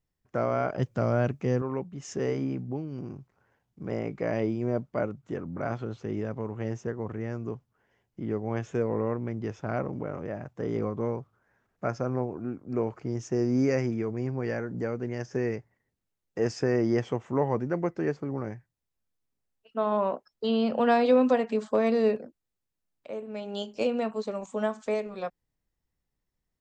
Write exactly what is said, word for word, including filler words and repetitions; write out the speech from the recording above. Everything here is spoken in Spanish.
Estaba, estaba de arquero, lo pisé y ¡boom! Me caí, me partí el brazo enseguida por urgencia corriendo. Y yo con ese dolor me enyesaron. Bueno, ya hasta ahí llegó todo. Pasan lo- los quince días y yo mismo ya, ya no tenía ese, ese yeso flojo. ¿A ti te han puesto yeso alguna vez? No, y una vez yo me partí fue el, el meñique y me pusieron fue una férula.